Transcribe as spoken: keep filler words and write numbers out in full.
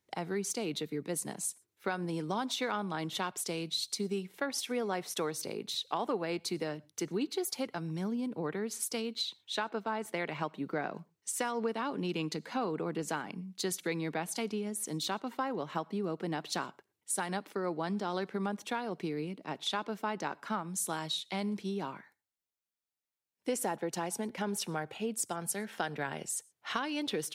every stage of your business. From the launch your online shop stage to the first real-life store stage, all the way to the did we just hit a million orders stage, Shopify's there to help you grow. Sell without needing to code or design. Just bring your best ideas and Shopify will help you open up shop. Sign up for a one dollar per month trial period at shopify.com slash NPR. This advertisement comes from our paid sponsor, Fundrise. High-interest